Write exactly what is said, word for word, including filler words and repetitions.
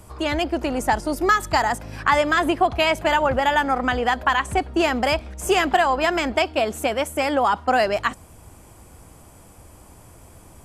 tienen que utilizar sus máscaras. Además, dijo que espera volver a la normalidad para septiembre, siempre obviamente que el C D C lo apruebe.